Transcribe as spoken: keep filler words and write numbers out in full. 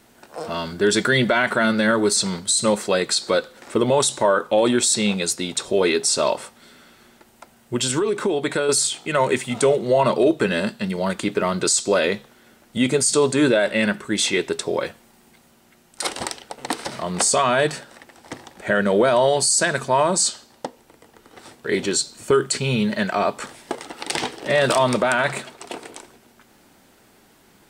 Um, there's a green background there with some snowflakes, but for the most part, all you're seeing is the toy itself. Which is really cool because, you know, if you don't want to open it and you want to keep it on display, you can still do that and appreciate the toy. On the side, Père Noël, Santa Claus, for ages thirteen and up. And on the back,